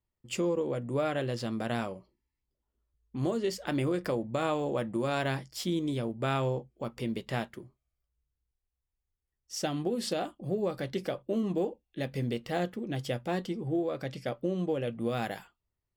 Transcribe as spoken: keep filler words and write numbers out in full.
mchoro wa duara la zambarau. Moses ameweka ubao wa duara chini ya ubao wa pembe tatu. Sambusa huwa katika umbo la pembe tatu na chapati huwa katika umbo la duara.